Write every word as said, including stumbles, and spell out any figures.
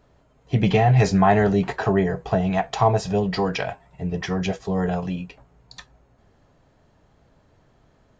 He began his minor league career playing at Thomasville, Georgia in the Georgia-Florida League.